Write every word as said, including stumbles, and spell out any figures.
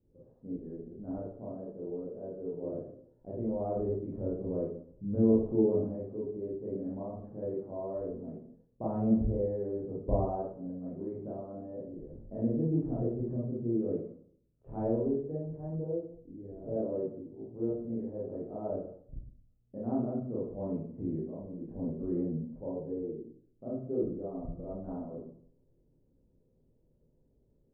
sneakers is not as fun as it was. As it was. I think a lot of it is because of like middle school and high school kids taking their mom's credit card and like buying pairs with bots and then like reselling it. Yeah. And it just becomes it's become such a like childish thing kind of. Yeah. That like real sneakerheads like us, and I'm I'm still twenty-two years old. I'm gonna be twenty-three in twelve days. So I'm still young, but I'm not like